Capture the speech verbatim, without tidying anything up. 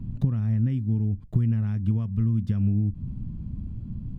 kũraya na igũrũ kwĩna rangi wa blue jamu.